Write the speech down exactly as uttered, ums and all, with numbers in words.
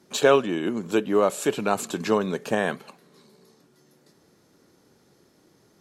tell you that you are fit enough to join the camp.